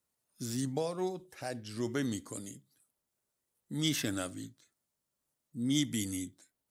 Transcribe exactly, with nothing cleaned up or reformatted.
زیبا رو تجربه می کنید، می شنوید، می بینید.